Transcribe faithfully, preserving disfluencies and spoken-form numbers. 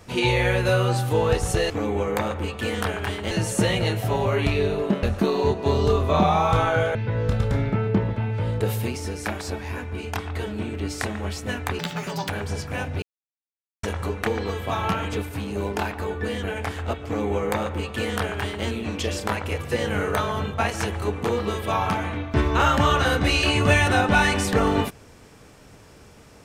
Hear those voices. We're a beginner and singing for you. The Cool Boulevard. The faces are so happy. Commute is somewhere snappy. Times is scrappy. The Cool Boulevard. You'll feel like a winner, a pro or a beginner, and you just might get thinner on Bicycle Boulevard. I wanna be where the bikes roam.